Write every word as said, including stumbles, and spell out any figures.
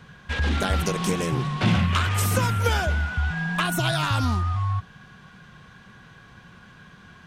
Time for the killing. Accept me as I am.